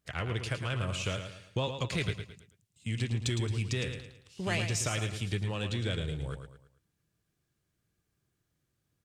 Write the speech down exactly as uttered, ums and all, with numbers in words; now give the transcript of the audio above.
I would have kept my mouth shut. Well, okay, but you didn't do what he did. Right. He decided he didn't want to do that anymore.